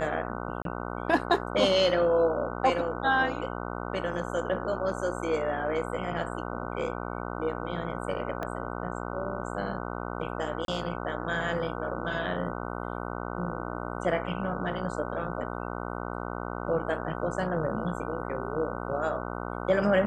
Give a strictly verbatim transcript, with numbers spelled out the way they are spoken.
pero, pero, pero nosotros como sociedad a veces es así como que, Dios mío, ¿es en serio que pasan estas cosas? ¿Está bien? ¿Está mal? ¿Es normal? ¿Será que es normal? Y nosotros, bueno, por tantas cosas nos vemos así como que, wow, wow. Y a lo mejor es